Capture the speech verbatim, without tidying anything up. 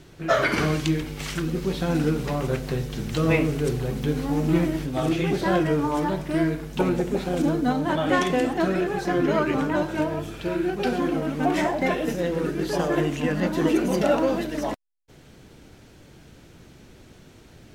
Dieu, les poissons levant la tête dans oui. le lac de Fondieu, les poissons levant la queue, les poissons levant la tête, les poissons levant la tête, les poissons levant la tête, les poissons levant la tête.